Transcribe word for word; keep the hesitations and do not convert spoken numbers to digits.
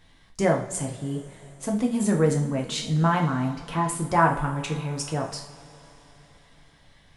"Still," said he, "something has arisen which, in my mind, casts a doubt upon Richard Hare's guilt."